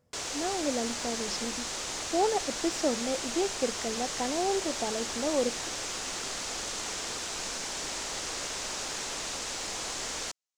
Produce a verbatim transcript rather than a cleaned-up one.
நான் உங்கள் லலிதா வைஷ்ணவி. போன எபிசோடில் இதே கிற்கல்ல கனவுன்ற தலைப்பில் ஒரு